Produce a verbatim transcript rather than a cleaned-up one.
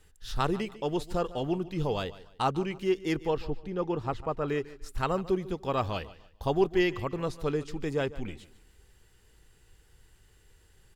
শারীরিক অবস্থার অবনতি হওয়ায় আদুরীকে এরপর শক্তিনগর হাসপাতালে স্থানান্তরিত করা হয়। খবর পেয়ে ঘটনাস্থলে ছুটে যায় পুলিশ।